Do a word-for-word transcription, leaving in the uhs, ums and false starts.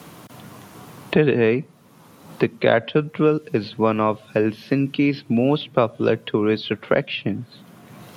Today, the cathedral is one of Helsinki's most popular tourist attractions.